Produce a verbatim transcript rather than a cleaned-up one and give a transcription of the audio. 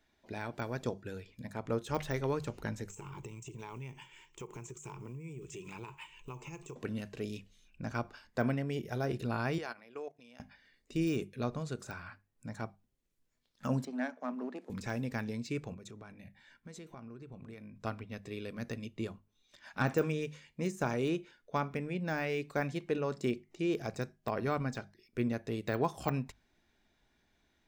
แล้วแปลว่าจบเลยนะครับเราชอบใช้คำว่าจบการศึกษาแต่จริงๆแล้วเนี่ยจบการศึกษามันไม่มีอยู่จริงแล้วล่ะเราแค่จบปริญญาตรีนะครับแต่มันยังมีอะไรอีกหลายอย่างในโลกนี้ที่เราต้องศึกษานะครับเอาจริงนะความรู้ที่ผมใช้ในการเลี้ยงชีพผมปัจจุบันเนี่ยไม่ใช่ความรู้ที่ผมเรียนตอนปริญญาตรีเลยแม้แต่นิดเดียวอาจจะมีนิสัยความเป็นวินัยการคิดเป็นโลจิกที่อาจจะต่อยอดมาจากปริญญาตรีแต่ว่าคอน